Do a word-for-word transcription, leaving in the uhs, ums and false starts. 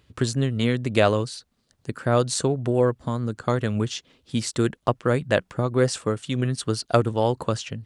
The prisoner neared the gallows. The crowd so bore upon the cart in which he stood upright that progress for a few minutes was out of all question.